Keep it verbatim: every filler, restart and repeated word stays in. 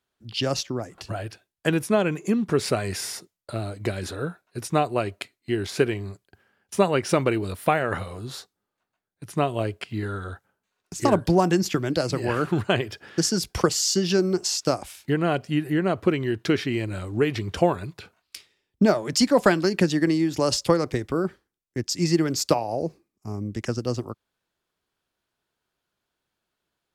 just right. Right. And it's not an imprecise uh, geyser. It's not like you're sitting, it's not like somebody with a fire hose. It's not like you're... It's you're, not a blunt instrument, as it yeah, were. Right. This is precision stuff. You're not, you, you're not putting your tushy in a raging torrent. No, it's eco-friendly because you're going to use less toilet paper. It's easy to install um, because it doesn't require